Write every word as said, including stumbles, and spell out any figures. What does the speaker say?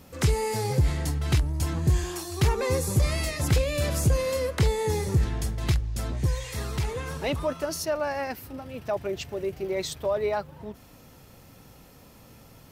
A importância ela é fundamental para a gente poder entender a história e a cultura